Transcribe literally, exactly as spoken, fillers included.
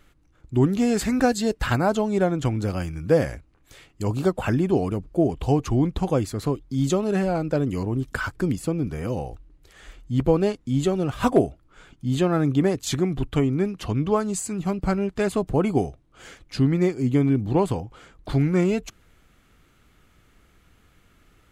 논계에 생가지에 단아정이라는 정자가 있는데 여기가 관리도 어렵고 더 좋은 터가 있어서 이전을 해야 한다는 여론이 가끔 있었는데요. 이번에 이전을 하고 이전하는 김에 지금 붙어있는 전두환이 쓴 현판을 떼서 버리고 주민의 의견을 물어서 국내에